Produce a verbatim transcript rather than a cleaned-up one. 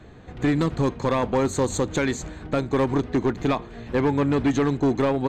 त्रिनाथ खरा बयस सैंतालीस तांकर मृत्यु घटिथिला एवं अन्य दुई जन को ग्राम